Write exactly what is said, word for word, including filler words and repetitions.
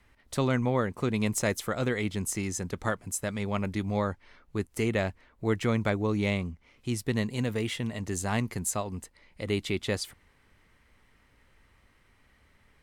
To learn more, including insights for other agencies and departments that may want to do more with data, we're joined by Will Yang. He's been an innovation and design consultant at H H S.